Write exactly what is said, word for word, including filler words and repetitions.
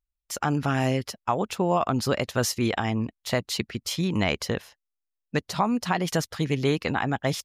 Rechtsanwalt, Autor und so etwas wie ein ChatGPT-Native. Mit Tom teile ich das Privileg, in einem recht